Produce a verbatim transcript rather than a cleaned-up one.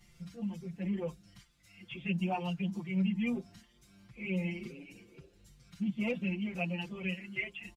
insomma in quel periodo ci sentivamo anche un pochino di più e mi chiese io l'allenatore Lecce